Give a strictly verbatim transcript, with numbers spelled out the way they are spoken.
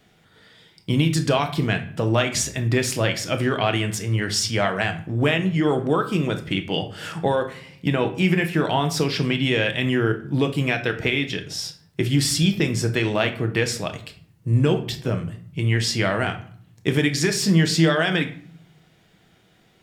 You need to document the likes and dislikes of your audience in your C R M. When you're working with people, or, you know, even if you're on social media and you're looking at their pages, if you see things that they like or dislike, note them in your C R M. If it exists in your C R M, it